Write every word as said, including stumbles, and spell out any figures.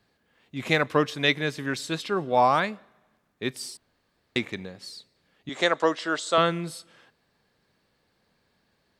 You can't approach the nakedness of your sister. Why? It's nakedness. You can't approach your son's